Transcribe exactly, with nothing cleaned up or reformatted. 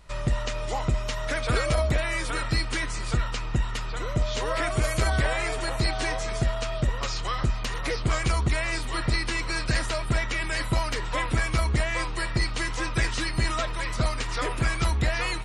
Can't play no games with these bitches. Can't play no games with these bitches. I swear. Can't play no games with these niggas. They so fake and they phony. Can't play no games with these bitches. They treat me like I'm Tony. Can't play no games.